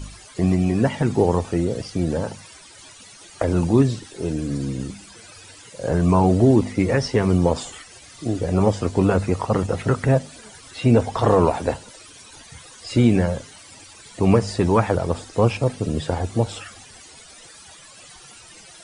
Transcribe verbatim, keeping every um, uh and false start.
إن الناحية الجغرافية سيناء الجزء الموجود في آسيا من مصر، يعني مصر كلها في قارة أفريقيا، سيناء في قارة لوحدها. سيناء تمثل واحد على ستاشر من مساحة مصر.